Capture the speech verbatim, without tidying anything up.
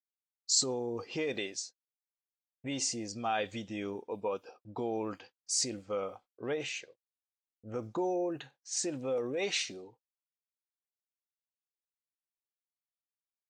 So here it is. This is my video about gold-silver ratio. The gold-silver ratio